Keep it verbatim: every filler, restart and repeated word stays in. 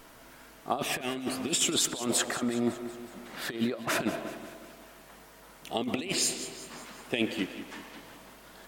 I've found this response coming fairly often. I'm blessed. Thank you.